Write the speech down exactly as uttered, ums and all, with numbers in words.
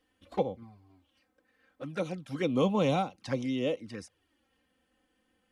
있고 음. 언덕 한 두 개 넘어야 자기의 이제